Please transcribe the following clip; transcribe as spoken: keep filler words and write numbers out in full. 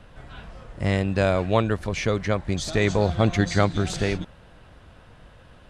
and uh, wonderful show jumping stable, hunter jumper stable.